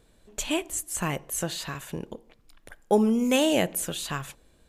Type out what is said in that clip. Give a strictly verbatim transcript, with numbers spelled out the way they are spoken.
Qualitätszeit zu schaffen, um Nähe zu schaffen.